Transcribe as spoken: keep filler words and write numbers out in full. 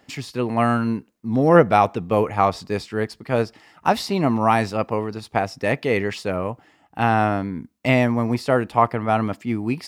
Interested to learn more about the boathouse districts because I've seen them rise up over this past decade or so. Um, and when we started talking about them a few weeks